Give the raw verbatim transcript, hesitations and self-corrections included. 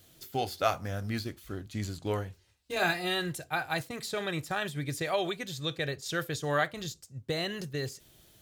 Full stop, man. Music for Jesus' glory. Yeah, and I, I think so many times we could say, oh, we could just look at it surface, or I can just bend this